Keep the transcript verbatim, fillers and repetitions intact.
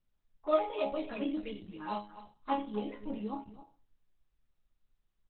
குழந்தைய போய் கடிச்சு பேசுறியா? அதுக்கு என்ன புரியும்?